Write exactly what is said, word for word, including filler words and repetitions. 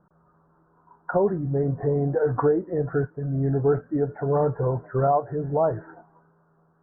Cody maintained a great interest in the University of Toronto throughout his life.